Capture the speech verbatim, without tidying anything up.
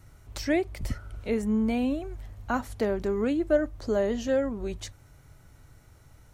Trickt is named after the river Plessur which